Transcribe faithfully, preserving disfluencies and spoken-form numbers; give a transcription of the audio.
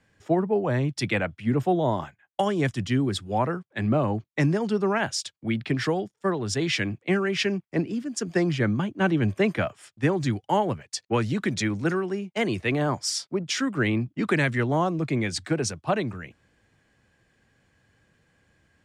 affordable way to get a beautiful lawn. All you have to do is water and mow, and they'll do the rest. Weed control, fertilization, aeration, and even some things you might not even think of. They'll do all of it, while you can do literally anything else. With TruGreen, you can have your lawn looking as good as a putting green.